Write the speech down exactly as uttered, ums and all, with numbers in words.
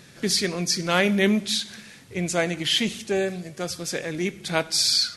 ein bisschen uns hineinnimmt in seine Geschichte, in das, was er erlebt hat,